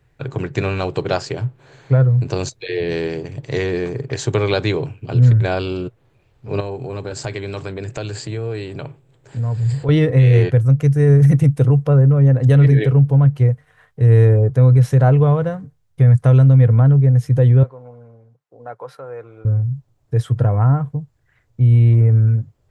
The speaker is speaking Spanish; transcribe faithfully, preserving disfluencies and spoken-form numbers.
convirtiendo en una autocracia. Claro. Entonces, eh, es súper relativo. Al Mm, final, uno, uno pensaba que había un orden bien establecido y no. no, po. Oye, eh, Eh, perdón que te, te interrumpa de nuevo, ya, ya no te eh, interrumpo más, que eh, tengo que hacer algo ahora, que me está hablando mi hermano que necesita ayuda con un- una cosa del, de su trabajo. Y, mm,